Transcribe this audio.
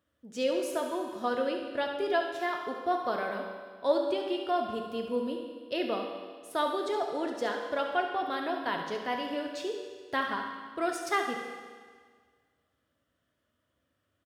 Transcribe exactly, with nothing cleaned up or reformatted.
ଯେଉଁସବୁ ଘରୋଇ ପ୍ରତିରକ୍ଷା ଉପକରଣ, ଔଦ୍ୟୋଗିକ ଭିତ୍ତିଭୂମି ଏବଂ ସବୁଜ ଊର୍ଜା ପ୍ରକଳ୍ପମାନ କାର୍ଯ୍ୟକାରୀ ହେଉଛି, ତାହା ପ୍ରୋତ୍ସାହିତ ।